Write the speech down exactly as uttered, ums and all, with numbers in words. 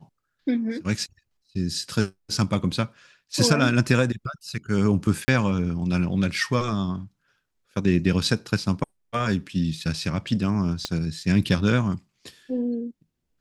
Mhm. C'est vrai que c'est c'est- c'est très sympa comme ça. C'est ça Ouais. l'intérêt des pâtes, c'est qu'on peut faire, euh, on a, on a le choix, hein, faire des, des recettes très sympas et puis c'est assez rapide, hein, ça- c'est un quart d'heure. Mhm.